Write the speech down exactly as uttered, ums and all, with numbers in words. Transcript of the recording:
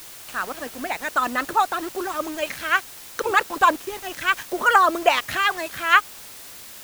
ถามว่าทำไมกูไม่แดกตอนนั้นก็เพราะตอนนั้นกูรอมึงไงคะก็มึงนัดกูตอนเที่ยงไงคะกูก็รอมึงแดกข้าวไงคะ